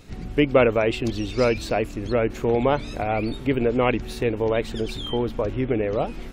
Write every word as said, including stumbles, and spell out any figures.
Big motivations is road safety, road trauma, um, given that ninety percent of all accidents are caused by human error.